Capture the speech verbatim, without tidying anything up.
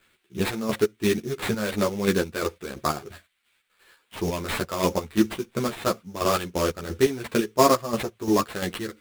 ja se nostettiin yksinäisenä muiden terttujen päälle. Suomessa kaupan kypsyttämässä banaaninpoikainen pinnisteli parhaansa tullakseen kirkkoon